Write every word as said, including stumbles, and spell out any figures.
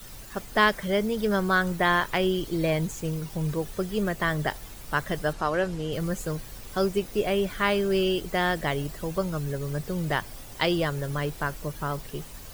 ꯍꯞꯇꯥ ꯈꯔꯅꯤꯒꯤ ꯃꯃꯥꯡꯗ ꯑꯩ ꯂꯦꯟꯁꯤꯡ ꯍꯣꯡꯗꯣꯛꯄꯒꯤ ꯃꯇꯥꯡꯗ ꯄꯥꯈꯠꯄ ꯐꯥꯎꯔꯝꯃꯤ ꯑꯃꯁꯨꯡ ꯍꯧꯖꯤꯛꯇꯤ ꯑꯩ ꯍꯥꯏꯋꯦꯗ ꯒꯥꯔꯤ ꯊꯧꯕ ꯉꯝꯂꯕ ꯃꯇꯨꯡꯗ ꯑꯩ ꯌꯥꯝꯅ ꯃꯥꯏꯄꯥꯛꯄ ꯐꯥꯎꯈꯤ꯫